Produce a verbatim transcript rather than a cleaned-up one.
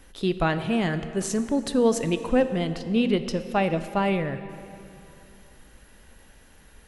Keep on hand the simple tools and equipment needed to fight a fire.